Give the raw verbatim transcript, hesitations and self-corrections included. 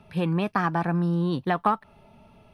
เพ็ญเมตตาบารมีแล้วก็